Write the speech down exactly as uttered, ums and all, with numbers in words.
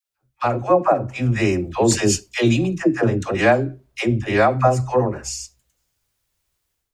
marcó a partir de entonces el límite territorial entre ambas coronas.